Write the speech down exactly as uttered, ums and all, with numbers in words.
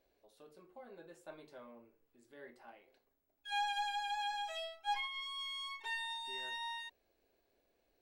So it's important that this semitone is very tight. Here.